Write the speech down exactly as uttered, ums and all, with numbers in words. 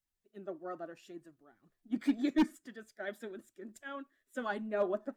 in the world that are shades of brown you could use to describe someone's skin tone, so I know what the